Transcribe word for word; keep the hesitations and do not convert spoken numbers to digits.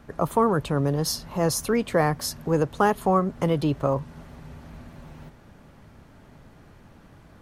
A former terminus has three tracks with a platform and a depot.